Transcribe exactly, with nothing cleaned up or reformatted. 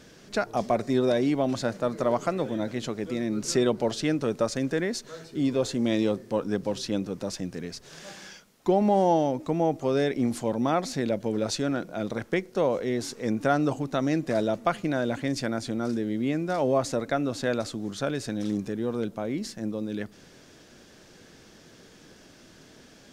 A partir de ahí vamos a estar trabajando con aquellos que tienen cero por ciento de tasa de interés y dos coma cinco por ciento de tasa de interés. ¿Cómo, ¿Cómo poder informarse la población al respecto? Es entrando justamente a la página de la Agencia Nacional de Vivienda o acercándose a las sucursales en el interior del país, en donde les